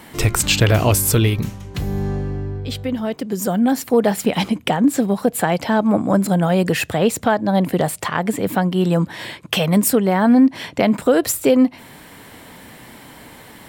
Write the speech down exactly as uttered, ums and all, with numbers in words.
Textstelle auszulegen. Ich bin heute besonders froh, dass wir eine ganze Woche Zeit haben, um unsere neue Gesprächspartnerin für das Tagesevangelium kennenzulernen. Denn Pröbstin